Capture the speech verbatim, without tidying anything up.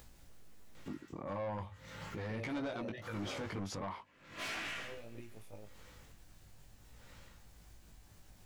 اه هي كندا امريكا، انا مش فاكر بصراحه. هي امريكا فعلا.